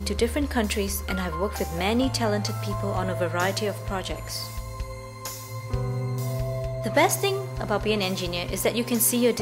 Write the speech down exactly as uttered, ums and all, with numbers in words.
to different countries, and I've worked with many talented people on a variety of projects. The best thing about being an engineer is that you can see your